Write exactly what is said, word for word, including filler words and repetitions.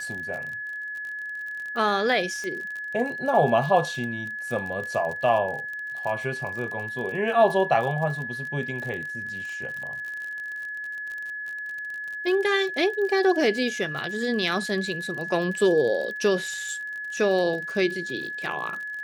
素这样。呃，类似。哎，那我蛮好奇你怎么找到滑雪场这个工作？因为澳洲打工换宿不是不一定可以自己选吗？应该，哎，应该都可以自己选吧。就是你要申请什么工作，就是就可以自己挑啊。